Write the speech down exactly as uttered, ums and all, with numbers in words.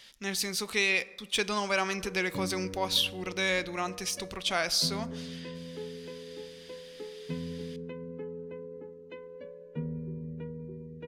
nel senso che succedono veramente delle cose un po' assurde durante sto processo.